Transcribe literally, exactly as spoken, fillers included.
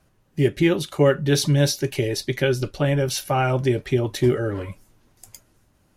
The appeals court dismissed the case because the plaintiffs filed the appeal too early.